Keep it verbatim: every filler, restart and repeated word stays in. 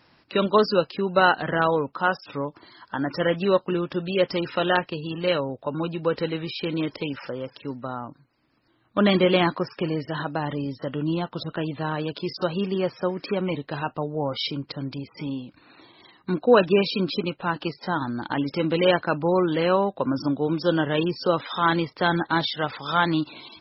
Kiongozi wa Cuba Raul Castro anatarajiwa kulihutubia taifa lake hii leo kwa mujibu wa televisheni ya taifa ya Cuba. Unaendelea kusikiliza habari za dunia kutoka idhaa ya Kiswahili ya Sauti ya Amerika hapa Washington D C. Mkuu wa jeshi nchini Pakistan alitembelea Kabul leo kwa mazungumzo na rais wa Afghanistan Ashraf Ghani